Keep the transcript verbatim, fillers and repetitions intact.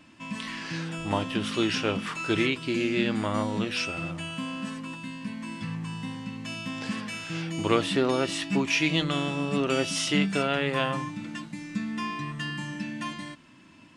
Мать, услышав крики малыша, бросилась в пучину, рассекая